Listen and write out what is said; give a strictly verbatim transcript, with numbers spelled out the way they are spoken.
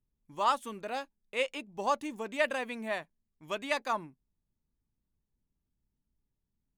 ਵਾਹ ਸੁੰਦਰਾ, ਇਹ ਇੱਕ ਬਹੁਤ ਹੀ ਵਧੀਆ ਡਰਾਈਵਿੰਗ ਹੈ। ਵਧੀਆ ਕੰਮ